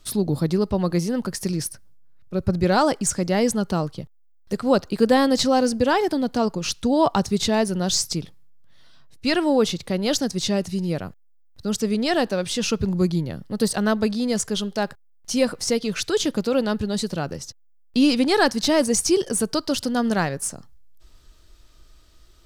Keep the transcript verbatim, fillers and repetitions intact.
услугу, ходила по магазинам как стилист. Подбирала, исходя из Наталки. Так вот, и когда я начала разбирать эту Наталку, что отвечает за наш стиль? В первую очередь, конечно, отвечает Венера. Потому что Венера — это вообще шопинг-богиня. Ну, то есть она богиня, скажем так, тех всяких штучек, которые нам приносят радость. И Венера отвечает за стиль, за то, то, что нам нравится.